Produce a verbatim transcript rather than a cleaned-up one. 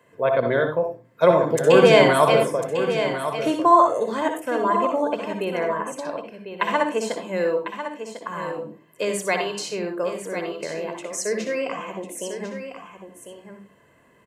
like a miracle? I don't want to put words in your mouth. It's like words in your mouth. People, a lot of, for a lot of people, it could be their last hope. I have a patient who I have a patient who is ready to go through bariatric surgery. I hadn't seen him. I hadn't seen him.